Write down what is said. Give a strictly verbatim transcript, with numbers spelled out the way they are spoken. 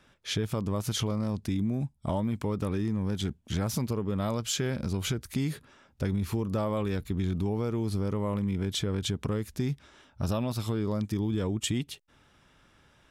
šéfa dvadsaťčlenného tímu a on mi povedal jedinú vec, že, že ja som to robil najlepšie zo všetkých, tak mi furt dávali akoby, že dôveru, zverovali mi väčšie a väčšie projekty a za mnou sa chodili len tí ľudia učiť.